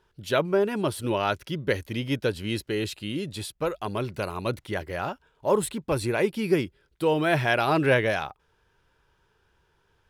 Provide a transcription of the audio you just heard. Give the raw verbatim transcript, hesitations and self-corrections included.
جب میں نے مصنوعات کی بہتری کی تجویز پیش کی جس پر عمل درآمد کیا گیا اور اس کی پذیرائی کی گئی تو میں حیران رہ گیا۔